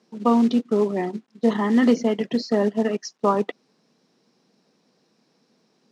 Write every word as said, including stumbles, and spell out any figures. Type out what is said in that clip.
bounty program, Johanna decided to sell her exploit.